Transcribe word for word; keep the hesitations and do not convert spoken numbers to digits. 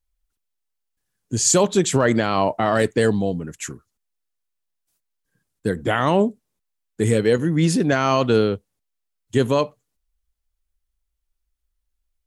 The Celtics right now are at their moment of truth. They're down. They have every reason now to give up